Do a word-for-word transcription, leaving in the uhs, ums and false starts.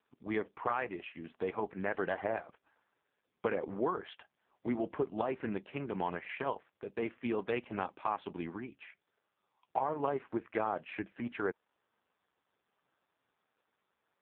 We have pride issues they hope never to have. But at worst, we will put life in the kingdom on a shelf that they feel they cannot possibly reach. Our life with God should feature a